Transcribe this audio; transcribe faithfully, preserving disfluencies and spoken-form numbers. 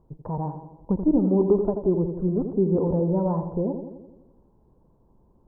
Ikara, gũtirĩ mũndũ ũbatiĩ gũtunyũkithio ũraiya wake